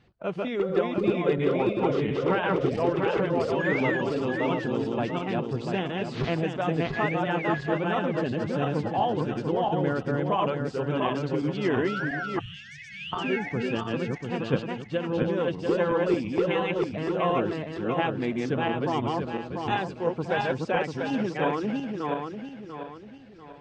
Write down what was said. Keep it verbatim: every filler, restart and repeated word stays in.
A few don't need any more pushing. Craft has already trimmed soda levels in those lunches by ten percent and has about to cut an average of another ten percent from all of its North American products over the next two years. five percent as your ketchup, General Mills, Sara Lee, Canex, and others have made similar promises. As for Professor Sachs, he has gone, he has gone, he has gone.